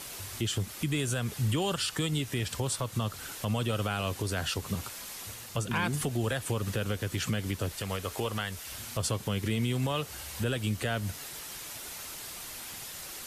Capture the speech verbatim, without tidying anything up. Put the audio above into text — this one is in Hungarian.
és idézem, gyors könnyítést hozhatnak a magyar vállalkozásoknak. Az mm. átfogó reformterveket is megvitatja majd a kormány a szakmai grémiummal, de leginkább